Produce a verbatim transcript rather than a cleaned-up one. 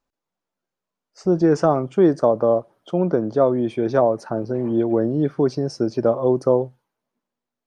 世界上最早的中等教育学校产生于文艺复兴时期的欧洲。